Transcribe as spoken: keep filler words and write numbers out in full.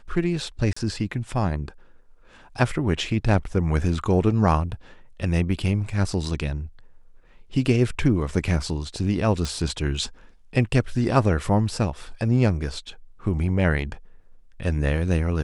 prettiest places he could find, after which he tapped them with his golden rod, and they became castles again. He gave two of the castles to the eldest sisters, and kept the other for himself and the youngest, whom he married, and there they are living.